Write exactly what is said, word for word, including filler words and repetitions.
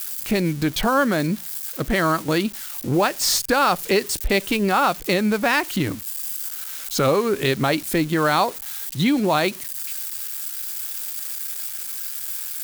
can determine, apparently, what stuff it's picking up in the vacuum. So it might figure out you like